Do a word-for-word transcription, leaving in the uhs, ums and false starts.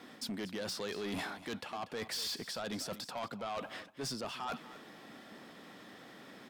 some good guests lately, good topics, exciting stuff to talk about. This is a hot